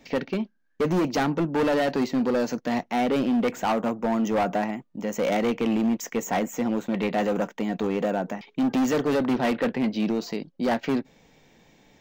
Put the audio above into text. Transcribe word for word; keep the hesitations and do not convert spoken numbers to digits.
करके। यदि एग्जाम्पल बोला जाए तो इसमें बोला जा सकता है array index out of bound जो आता है, जैसे एरे के लिमिट्स के साइज से हम उसमें डेटा जब रखते हैं तो एरर आता है। इंटीजर को जब डिवाइड करते हैं जीरो से, या फिर